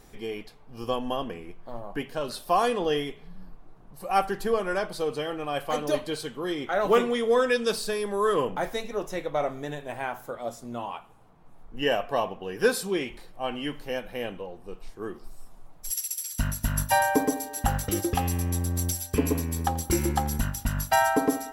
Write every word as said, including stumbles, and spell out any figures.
investigate The Mummy. Uh-huh. Because finally, after two hundred episodes, Aaron and I finally I disagree I don't when think, we weren't in the same room. I think it'll take about a minute and a half for us not. Yeah, probably. This week on You Can't Handle the Truth.